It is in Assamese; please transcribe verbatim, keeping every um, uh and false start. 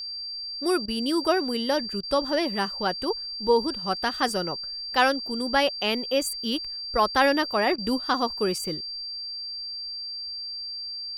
মোৰ বিনিয়োগৰ মূল্য দ্ৰুতভাৱে হ্ৰাস হোৱাটো বহুত হতাশাজনক কাৰণ কোনোবাই এন এছ ইক প্ৰতাৰণা কৰাৰ দুঃসাহস কৰিছিল।